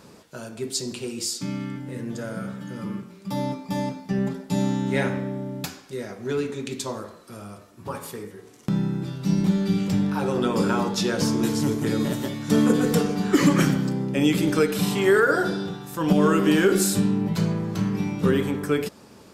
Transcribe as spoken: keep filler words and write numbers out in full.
uh, Gibson case, and uh, um, yeah, yeah, really good guitar. Uh, my favorite. I don't know how Jess lives with him. And you can click here for more reviews, or you can click